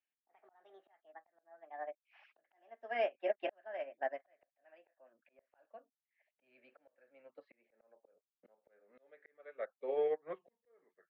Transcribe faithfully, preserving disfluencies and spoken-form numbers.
O sea, como dando inicio a que va a ser los nuevos Vengadores. Porque también estuve, quiero, quiero ver la de, la de esta de Capitán América con que ella es Falcon, y vi como tres minutos y dije, no, no puedo, no puedo. No me cae mal el actor, no es culpa de los actores.